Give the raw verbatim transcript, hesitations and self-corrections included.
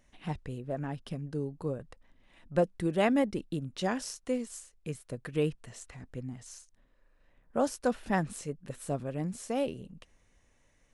happy when I can do good. But to remedy injustice is the greatest happiness. Rostov fancied the sovereign saying.